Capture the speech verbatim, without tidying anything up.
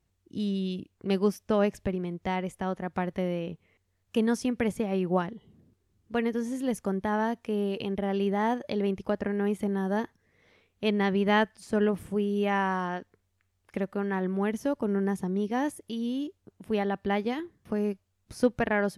y me gustó experimentar esta otra parte de que no siempre sea igual. Bueno, entonces les contaba que en realidad el veinticuatro no hice nada. En Navidad solo fui a, creo que un almuerzo con unas amigas y fui a la playa. Fue súper raro,